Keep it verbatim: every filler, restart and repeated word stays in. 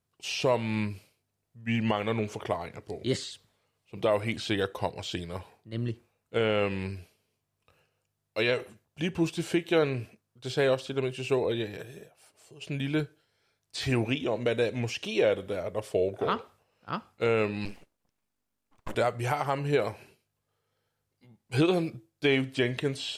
som vi mangler nogle forklaringer på. Yes. Som der jo helt sikkert kommer senere. Nemlig. Øhm, og jeg, lige pludselig fik jeg en, det sagde jeg også til dig, mens jeg så, at jeg, jeg, jeg har fået sådan en lille teori om, hvad der måske er det der, der foregår. Ja. Ja. Øhm, der, vi har ham her. Hedder han Dave Jenkins?